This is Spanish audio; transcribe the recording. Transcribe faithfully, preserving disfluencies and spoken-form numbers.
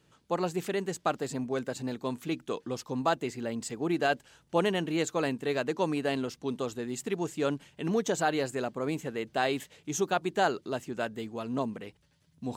Por las diferentes partes envueltas en el conflicto, los combates y la inseguridad ponen en riesgo la entrega de comida en los puntos de distribución en muchas áreas de la provincia de Táiz y su capital, la ciudad de igual nombre.